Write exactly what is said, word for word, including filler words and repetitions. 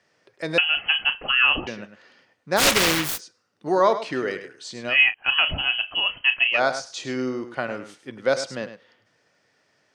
And then wow. Nowadays, we're all curators, you know. Last two kind of investment